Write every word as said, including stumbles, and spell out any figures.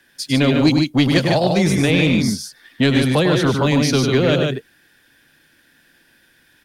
You know, you know we, we, we get all these names, you know, these players who are playing so good.